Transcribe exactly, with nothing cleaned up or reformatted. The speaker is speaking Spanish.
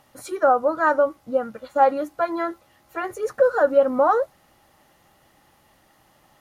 sido abogado y empresario español Francisco Javier Moll